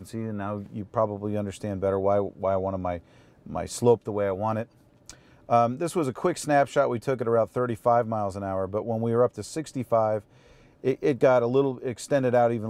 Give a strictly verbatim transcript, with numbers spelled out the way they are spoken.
See, now you probably understand better why, why I wanted my, my slope the way I want it. Um, this was a quick snapshot. We took it around thirty-five miles an hour, but when we were up to sixty-five, it, it got a little extended out even